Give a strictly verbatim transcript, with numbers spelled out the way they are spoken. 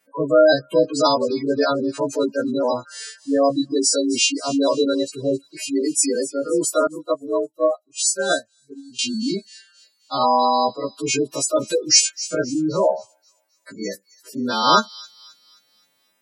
takové top závody, kde Diana von Vleuten měla, měla být nejsilnější a měla by na ně v tuhle chvíli cílit. Na druhou stranu ta Vuelta už se blíží, a protože ta start je už prvního května,